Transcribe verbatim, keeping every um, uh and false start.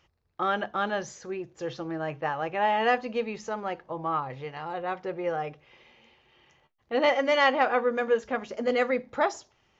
un Anna's Sweets or something like that. Like, I'd have to give you some like homage, you know. I'd have to be like, and then and then I'd have I remember this conversation, and then every press